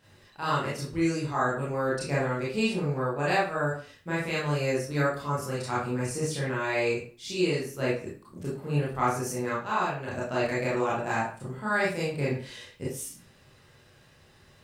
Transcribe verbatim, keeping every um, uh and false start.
Um, it's really hard when we're together on vacation, when we're whatever. My family is, we are constantly talking. My sister and I, she is like the, the queen of processing out loud. And like, I get a lot of that from her, I think. And it's,